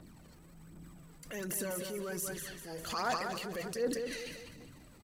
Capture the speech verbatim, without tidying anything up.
And so he was uh, caught and convicted